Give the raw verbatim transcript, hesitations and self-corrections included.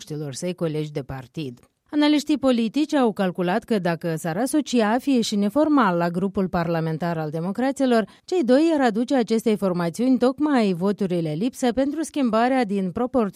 săi colegi de partid. Analiștii politici au calculat că dacă s-ar asocia, fie și neformal, la grupul parlamentar al democraților, cei doi ar aduce acestei formațiuni tocmai voturile lipsă pentru schimbarea din proporționalitate